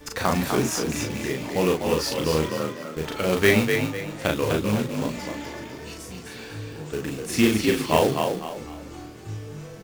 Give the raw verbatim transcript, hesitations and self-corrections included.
Kampfes gegen den Holocaust-Leugner wird Irving verleugnet worden. Die zierliche Frau